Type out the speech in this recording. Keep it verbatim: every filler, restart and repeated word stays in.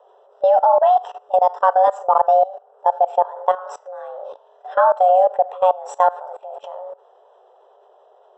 You awake in a toddler's body, but with your adult mind. How do you prepare yourself for the future?